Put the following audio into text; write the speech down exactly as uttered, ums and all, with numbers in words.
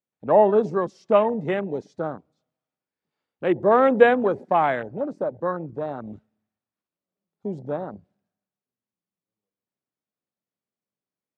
And all Israel stoned him with stones. They burned them with fire. Notice that, burned them. Who's them?